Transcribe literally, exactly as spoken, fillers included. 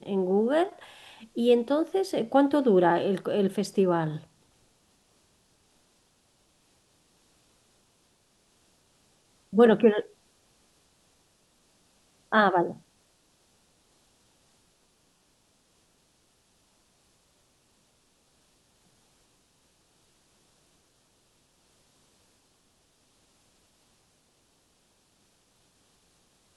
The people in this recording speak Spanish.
en Google. Y entonces, eh, ¿cuánto dura el, el festival? Bueno, quiero... Ah, vale.